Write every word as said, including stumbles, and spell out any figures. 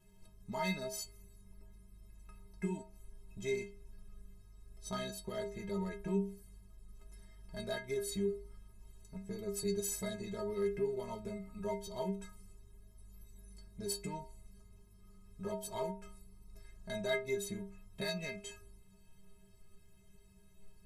minus two j sine square theta by two, and that gives you, okay, let's see, this sine theta by two, one of them drops out, this two drops out, and that gives you tangent